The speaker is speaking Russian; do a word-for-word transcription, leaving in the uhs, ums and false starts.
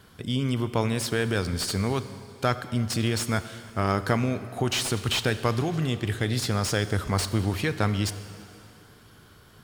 и не выполнять свои обязанности. Ну вот так интересно. Кому хочется почитать подробнее, переходите на сайт «Эхо Москвы» в Уфе, там есть